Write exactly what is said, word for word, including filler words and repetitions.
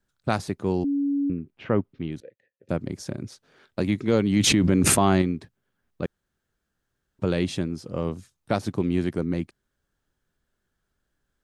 classical trope music, if that makes sense. Like you can go on YouTube and find like compilations of classical music that make